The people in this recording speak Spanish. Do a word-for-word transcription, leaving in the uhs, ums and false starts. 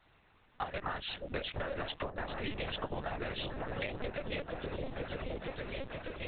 Además, es una de las pocas líneas comunales independientes.